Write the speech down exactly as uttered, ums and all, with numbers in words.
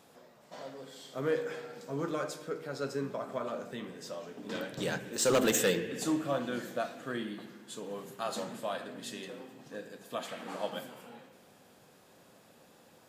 I mean, I would like to put Kazad's in, but I quite like the theme of this army. You know, yeah, it's a lovely theme. It's all kind of that pre sort of Azog fight that we see in the, the flashback in The Hobbit.